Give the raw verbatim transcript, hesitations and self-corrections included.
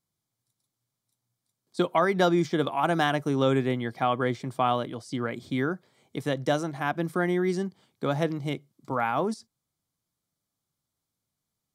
So R E W should have automatically loaded in your calibration file that you'll see right here. If that doesn't happen for any reason, go ahead and hit Browse.